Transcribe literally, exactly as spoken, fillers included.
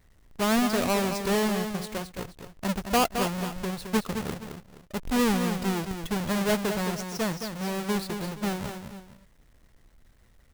Lines are always dullingly constructed, and the thought line appears frequently, appearing indeed to an unrecognized sense more elusive than human.